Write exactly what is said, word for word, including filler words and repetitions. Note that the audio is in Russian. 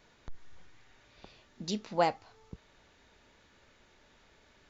deep web